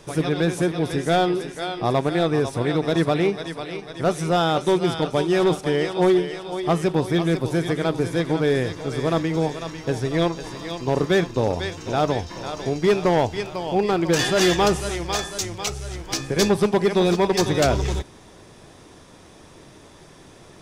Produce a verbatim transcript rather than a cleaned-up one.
Simplemente es musical a la manera de sonido Garibalí. Gracias a todos mis compañeros que hoy hacen posible pues este gran festejo de, de su buen amigo el señor Norberto. Claro, cumpliendo un aniversario más. Tenemos un poquito del mundo musical.